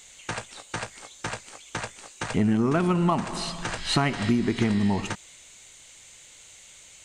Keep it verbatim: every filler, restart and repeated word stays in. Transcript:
In eleven months, Site B became the most